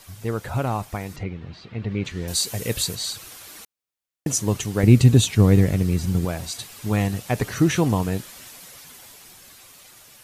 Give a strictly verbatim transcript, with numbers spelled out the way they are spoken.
They were cut off by Antigonus and Demetrius at Ipsus. The looked ready to destroy their enemies in the west, when, at the crucial moment,